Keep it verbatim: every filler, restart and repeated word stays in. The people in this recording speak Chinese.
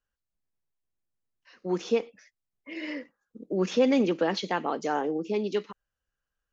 五天，五天那你就不要去大堡礁了，五天你就跑。